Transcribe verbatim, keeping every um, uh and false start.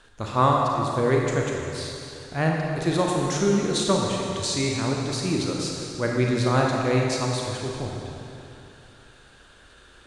The heart is very treacherous, and it is often truly astonishing to see how it deceives us when we desire to gain some special point.